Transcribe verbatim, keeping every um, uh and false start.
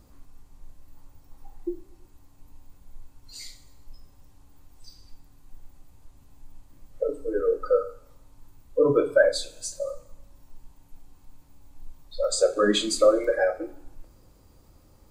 Hopefully it'll occur a little bit faster this time. So our separation starting to happen.